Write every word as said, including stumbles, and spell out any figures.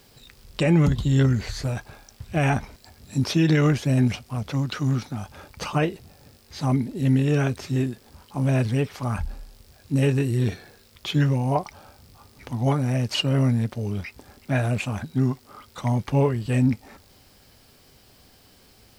Genudgivelse af en tidlig udsendelse fra to tusind og tre, som imidlertid har været væk fra nettet i tyve år på grund af et servernedbrud, men altså nu kommer på igen.